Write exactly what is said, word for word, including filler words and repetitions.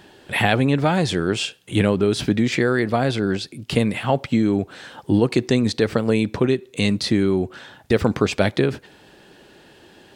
Having advisors, you know, those fiduciary advisors can help you look at things differently, put it into different perspective.